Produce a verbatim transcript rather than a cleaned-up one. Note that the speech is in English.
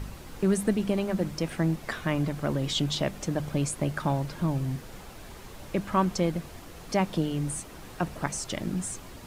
It was the beginning of a different kind of relationship to the place they called home. It prompted decades of questions.